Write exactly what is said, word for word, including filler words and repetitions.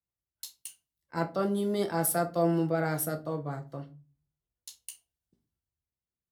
Atọ n'ime asatọ mụbara asatọ bụ atọ.